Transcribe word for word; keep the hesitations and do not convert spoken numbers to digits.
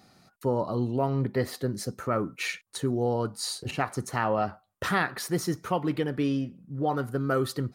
for a long-distance approach towards the Shatter Tower. Pax, this is probably going to be one of the most